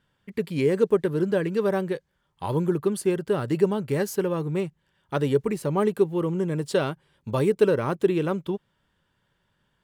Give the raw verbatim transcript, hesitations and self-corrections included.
வீட்டுக்கு ஏகப்பட்ட விருந்தாளிங்க வராங்க, அவங்களுக்கும் சேர்த்து அதிகமா கேஸ் செலவாகுமே, அத எப்படி சமாளிக்கப் போறோம்னு நெனச்சா பயத்துல ராத்திரியெல்லாம் தூ